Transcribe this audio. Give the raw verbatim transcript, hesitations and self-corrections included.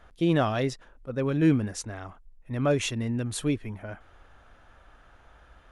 Keen eyes, but they were luminous now, an emotion in them sweeping her.